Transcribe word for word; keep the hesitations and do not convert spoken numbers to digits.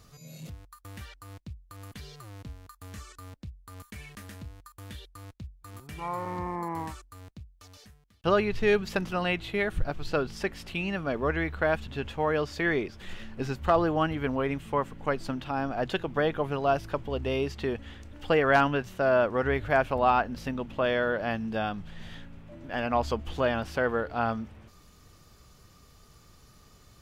Hello YouTube, Sentinel Age here for episode sixteen of my Rotary Craft tutorial series. This is probably one you've been waiting for for quite some time. I took a break over the last couple of days to play around with uh, Rotary Craft a lot in single player and um, and also play on a server. Um,